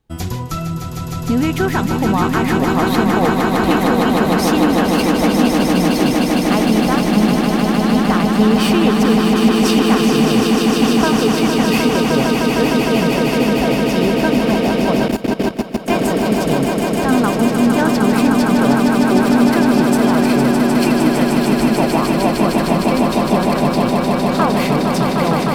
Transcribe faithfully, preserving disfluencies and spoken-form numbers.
纽约州长库摩二十五号宣布推出一种新的I D八打击失业救济欺诈行为，帮助真正失业者可以变得身份及更快的获得。在此之前，当劳工局要求申请者补充证据资料时，申请者必须通过网络或传真提交证据，耗时几周。